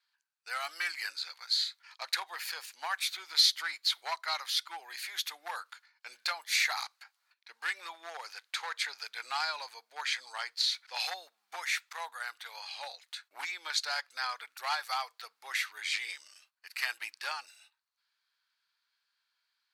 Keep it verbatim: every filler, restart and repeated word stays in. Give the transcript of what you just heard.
There are millions of us. October fifth, march through the streets, walk out of school, refuse to work, and don't shop. To bring the war, the torture, the denial of abortion rights, the whole Bush program to a halt. We must act now to drive out the Bush regime. It can be done.